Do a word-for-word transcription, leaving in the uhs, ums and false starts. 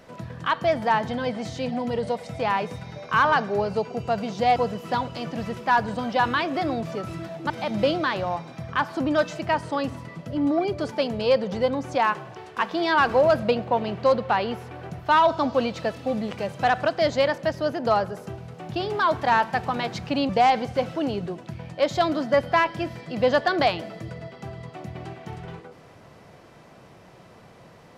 Apesar de não existir números oficiais, Alagoas ocupa a vigésima posição entre os estados onde há mais denúncias, mas é bem maior. Há subnotificações e muitos têm medo de denunciar. Aqui em Alagoas, bem como em todo o país, faltam políticas públicas para proteger as pessoas idosas. Quem maltrata, comete crime, deve ser punido. Este é um dos destaques e veja também.